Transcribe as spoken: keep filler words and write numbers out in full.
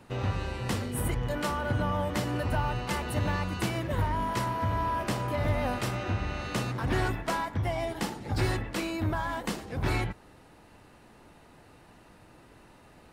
Sitting all alone in the dark, acting like I didn't have to care. I knew right then you'd be mine.